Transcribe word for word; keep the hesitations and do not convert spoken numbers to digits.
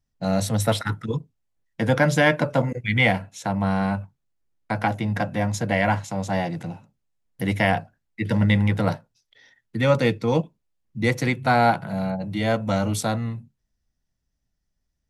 eh, semester satu. Itu kan saya ketemu ini ya sama kakak tingkat yang sedaerah sama saya gitu loh. Jadi kayak ditemenin gitu lah. Jadi waktu itu dia cerita eh, dia barusan